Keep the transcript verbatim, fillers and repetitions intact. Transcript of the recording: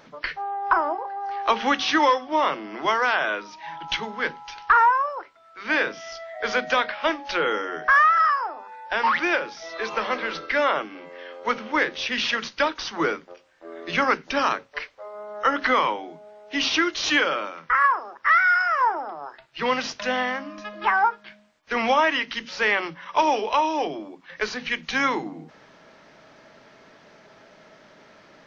Oh? Of which you are one, whereas, to wit. Oh? This is a duck hunter. Oh! And this is the hunter's gun, with which he shoots ducks with. You're a duck. Ergo, he shoots you. Oh, oh! You understand? Nope. Then why do you keep saying, oh, oh, as if you do?